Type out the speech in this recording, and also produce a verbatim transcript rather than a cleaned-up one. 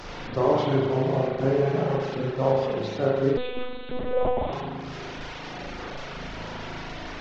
Darstellung von Arterien auf dem Dach ist erblicht.